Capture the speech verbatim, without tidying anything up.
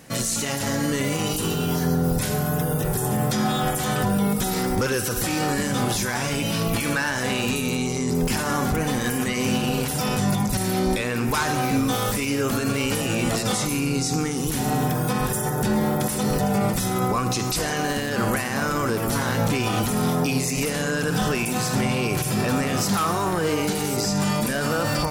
Understand me, but if the feeling was right, you might comprehend me. And why do you feel the need to tease me? Won't you turn it around? It might be easier to please me. And there's always another point.